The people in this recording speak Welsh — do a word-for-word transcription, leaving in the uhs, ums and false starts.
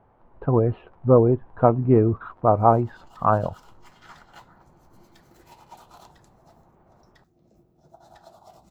Tywyll, fywyd, carnguwch, barhaus, haul.